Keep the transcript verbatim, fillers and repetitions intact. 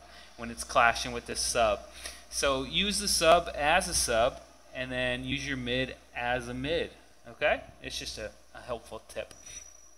when it's clashing with this sub. So use the sub as a sub, and then use your mid as a mid. Okay? It's just a, a helpful tip.